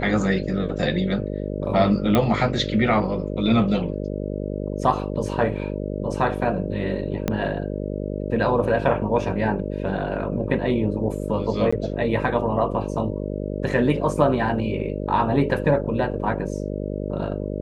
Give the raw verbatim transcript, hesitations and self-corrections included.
حاجه زي كده تقريبا. اه فاللي هم محدش كبير على الغلط، كلنا بنغلط. صح، ده صحيح، ده صحيح فعلا. إيه، احنا في الاول وفي الاخر احنا بشر يعني، فممكن اي ظروف بالظبط. تتغير، اي حاجه طارئه تحصل تخليك اصلا يعني عمليه تفكيرك كلها تتعكس. ف-